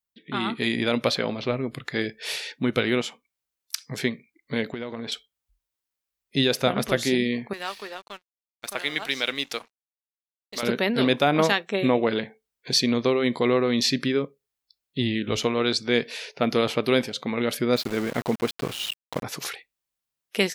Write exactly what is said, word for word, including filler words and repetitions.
y, ah. y dar un paseo más largo porque es muy peligroso. En fin, eh, cuidado con eso. Y ya está, bueno, hasta pues aquí... Sí. Cuidado, cuidado con... Hasta con aquí mi primer mito. Estupendo. Vale, el metano o sea que... no huele. Es inodoro, incoloro, insípido y los olores de tanto las flatulencias como el gas ciudad se debe a compuestos con azufre. Que es,